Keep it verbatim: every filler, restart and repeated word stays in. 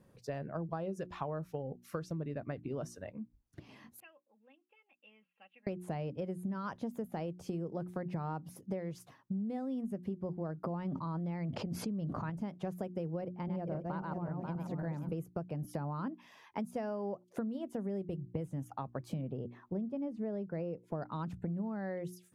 or why is it powerful for somebody that might be listening? So LinkedIn is such a great site. It is not just a site to look for jobs. There's millions of people who are going on there and consuming content just like they would any other platform, Instagram, Facebook, and so on. And so for me, it's a really big business opportunity. LinkedIn is really great for entrepreneurs,